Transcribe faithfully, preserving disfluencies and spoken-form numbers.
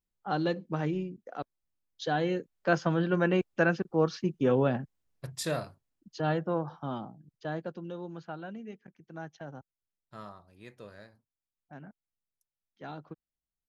अलग भाई। अब चाय का समझ लो, मैंने एक तरह से कोर्स ही किया हुआ है। अच्छा। चाय तो हाँ, चाय का तुमने वो मसाला नहीं देखा कितना अच्छा था, हाँ ये तो है। है ना? क्या खुश